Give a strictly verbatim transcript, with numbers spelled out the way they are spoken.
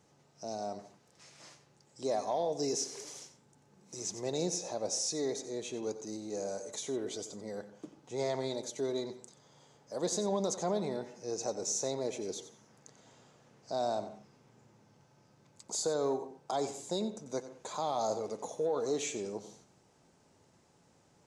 Um, yeah, all these these minis have a serious issue with the uh, extruder system here. Jamming, extruding. Every single one that's come in here has had the same issues. Um, so I think the cause or the core issue